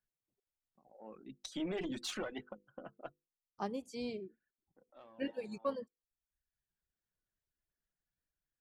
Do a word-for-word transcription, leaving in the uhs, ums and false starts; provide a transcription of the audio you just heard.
어, 이 기밀 유출 아니야? 아니지. 그래도 이거는 어,